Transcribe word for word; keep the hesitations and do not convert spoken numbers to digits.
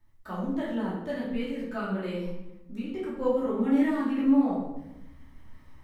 கவுண்டர்ல அத்தன பேர் இருக்காங்களே, வீட்டுக்கு போக ரொம்ப நேரம் ஆகிடுமோ?